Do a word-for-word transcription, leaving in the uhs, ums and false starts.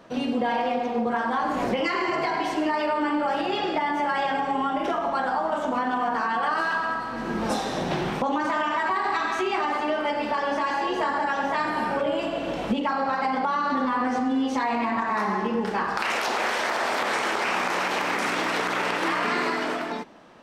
Ini budaya yang cukup beragam. Dengan mengucap Bismillahirrahmanirrahim dan seraya memohon ridho kepada Allah Subhanahu Wa Taala, pemasyarakatan aksi hasil revitalisasi Satralisan Cipulit di Kabupaten Lebak dengan resmi saya nyatakan dibuka.